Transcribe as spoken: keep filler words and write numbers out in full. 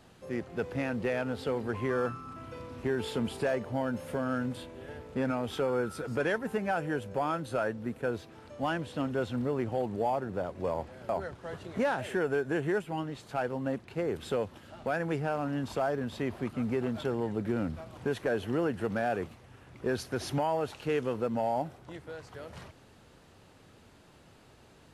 The, the pandanus over here. Here's some staghorn ferns. You know, so it's, but everything out here is bonsai'd because limestone doesn't really hold water that well. We're approaching yeah, sure. There, there, here's one of these tidal nape caves. So why don't we head on inside and see if we can get into the lagoon. This guy's really dramatic. It's the smallest cave of them all. You first, John.